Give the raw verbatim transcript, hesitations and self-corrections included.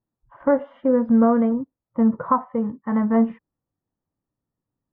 First she was moaning, then coughing and eventually